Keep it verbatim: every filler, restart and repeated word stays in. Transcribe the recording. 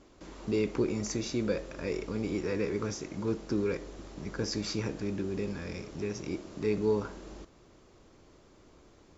they put in sushi but I only eat like that because go to like because sushi hard to do then I just eat then go ah